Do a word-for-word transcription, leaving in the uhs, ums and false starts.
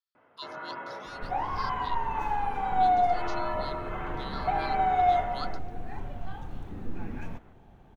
of what could happen in the future when they are on the run.